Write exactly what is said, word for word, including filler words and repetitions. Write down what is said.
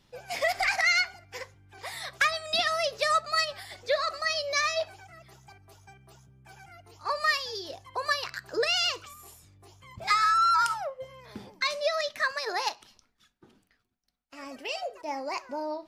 I'm nearly dropped my dropped my knife. Oh my oh my legs. No! I nearly cut my leg. And drink the Red Bull.